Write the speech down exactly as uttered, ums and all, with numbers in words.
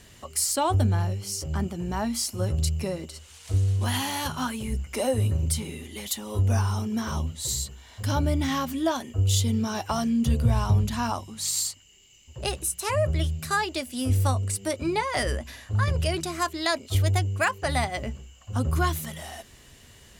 Fox saw the mouse, and the mouse looked good. "Where are you going to, little brown mouse? Come and have lunch in my underground house." "It's terribly kind of you, Fox, but no. I'm going to have lunch with a Gruffalo." "A Gruffalo?